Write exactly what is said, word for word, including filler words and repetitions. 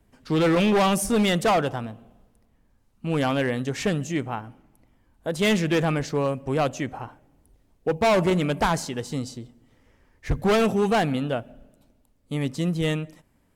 主的荣光四面照着他们，牧羊的人就甚惧怕。而天使对他们说：不要惧怕，我报给你们大喜的信息，是关乎万民的，因为今天